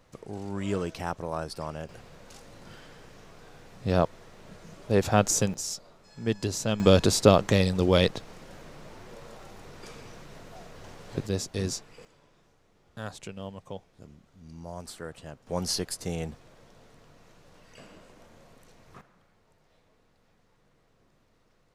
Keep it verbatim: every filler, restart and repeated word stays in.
really capitalized on it. Yep. They've had since mid-December to start gaining the weight. But this is astronomical. A monster attempt, one sixteen.